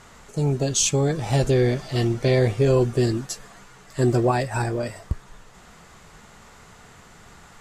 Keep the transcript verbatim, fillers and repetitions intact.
Nothing but short heather and bare hill bent, and the white highway.